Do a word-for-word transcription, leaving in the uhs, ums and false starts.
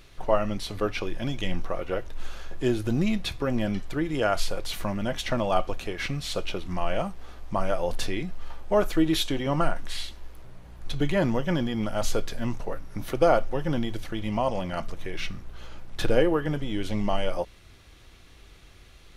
requirements of virtually any game project is the need to bring in three D assets from an external application such as Maya, Maya L T, or three D Studio Max. To begin, we're going to need an asset to import, and for that we're going to need a three D modeling application. Today we're going to be using Maya L T.